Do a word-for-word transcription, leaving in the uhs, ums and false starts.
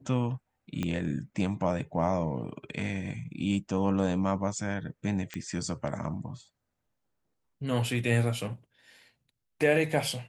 y el tiempo adecuado, eh, y todo lo demás va a ser beneficioso para ambos. No, sí, tienes razón. Te haré caso.